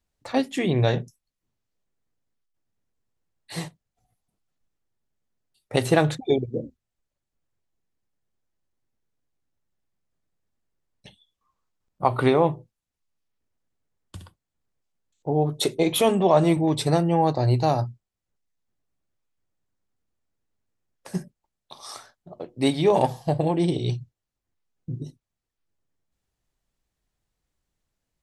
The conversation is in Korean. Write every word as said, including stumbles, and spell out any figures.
탈주인가요? 베테랑 투명인가요? 아, 그래요? 오, 제, 액션도 아니고 재난 영화도 아니다. 내기요? 허리.